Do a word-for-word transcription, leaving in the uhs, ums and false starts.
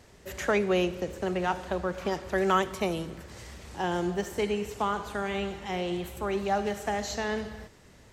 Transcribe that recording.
Tree Week that's going to be October tenth through nineteenth. Um, the city's sponsoring a free yoga session.